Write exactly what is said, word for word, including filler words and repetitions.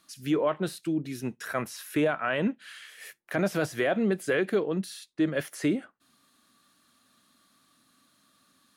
Wie ordnest du diesen Transfer ein? Kann das was werden mit Selke und dem F C?